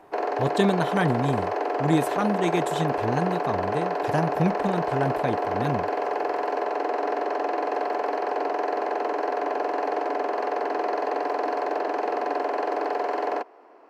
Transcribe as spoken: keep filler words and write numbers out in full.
어쩌면 하나님이 우리 사람들에게 주신 달란트 가운데 가장 공평한 달란트가 있다면